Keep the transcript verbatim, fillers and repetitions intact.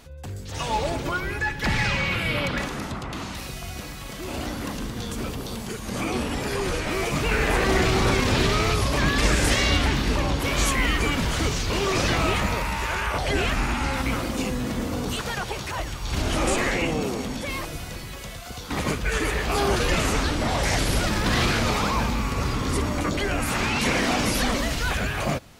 Open the game!